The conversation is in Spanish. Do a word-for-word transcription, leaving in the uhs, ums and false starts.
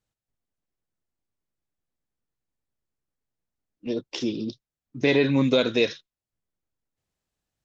Ok. Ver el mundo arder.